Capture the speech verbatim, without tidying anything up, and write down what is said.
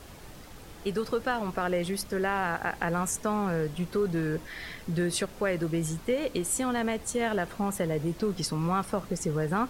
Et d'autre part, on parlait juste là à, à l'instant euh, du taux de, de surpoids et d'obésité. Et si en la matière, la France, elle a des taux qui sont moins forts que ses voisins,